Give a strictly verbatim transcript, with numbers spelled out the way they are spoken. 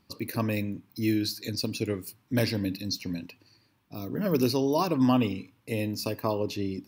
becoming used in some sort of measurement instrument. Uh, remember, there's a lot of money in psychology